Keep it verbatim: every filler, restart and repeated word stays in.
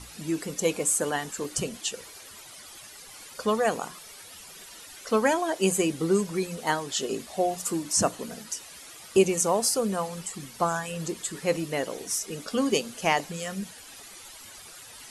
you can take a cilantro tincture. Chlorella. Chlorella is a blue-green algae whole food supplement. It is also known to bind to heavy metals, including cadmium,